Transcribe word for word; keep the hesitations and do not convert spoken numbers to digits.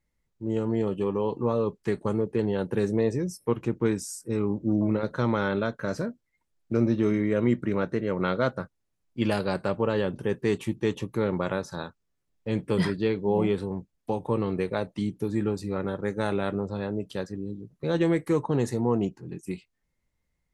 Mío, mío, yo lo, lo adopté cuando tenía tres meses porque pues eh, hubo una camada en la casa donde yo vivía, mi prima tenía una gata y la gata por allá entre techo y techo quedó embarazada. Entonces llegó y No. es un poconón de gatitos y los iban a regalar, no sabían ni qué hacer. Y yo, venga, yo me quedo con ese monito, les dije.